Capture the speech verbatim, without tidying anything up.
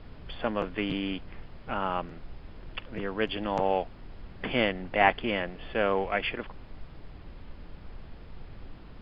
some of the um, the original pin back in. So I should have